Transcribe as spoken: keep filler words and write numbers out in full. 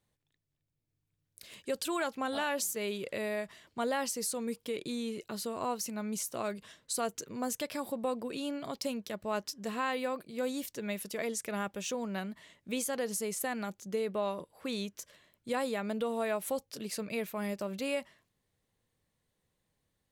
Jag tror att man lär sig eh, man lär sig så mycket i, alltså, av sina misstag, så att man ska kanske bara gå in och tänka på att det här, jag, jag gifte mig för att jag älskar den här personen. Visade det sig sen att det är bara skit, jaja, men då har jag fått liksom erfarenhet av det.